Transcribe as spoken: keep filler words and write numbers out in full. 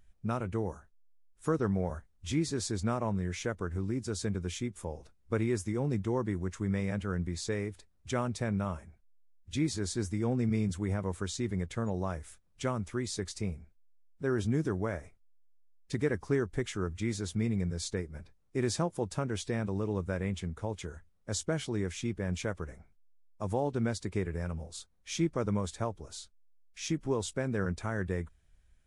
not a door. Furthermore, Jesus is not only your shepherd who leads us into the sheepfold, but he is the only door by which we may enter and be saved, John ten nine. Jesus is the only means we have of receiving eternal life, John three sixteen. There is neither way. To get a clear picture of Jesus' meaning in this statement, it is helpful to understand a little of that ancient culture, especially of sheep and shepherding. Of all domesticated animals, sheep are the most helpless. Sheep will spend their entire day